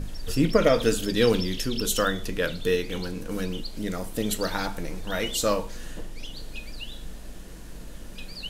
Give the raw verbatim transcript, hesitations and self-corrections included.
He put out this video when YouTube was starting to get big and when, when you know, things were happening, right? So